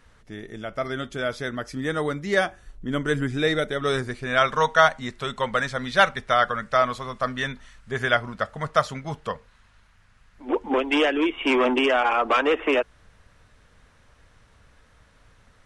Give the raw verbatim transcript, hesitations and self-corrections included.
Este, en la tarde-noche de ayer. Maximiliano, buen día. Mi nombre es Luis Leiva, te hablo desde General Roca y estoy con Vanessa Millar, que está conectada a nosotros también desde las grutas. ¿Cómo estás? Un gusto. Bu- buen día, Luis, y buen día, Vanessa.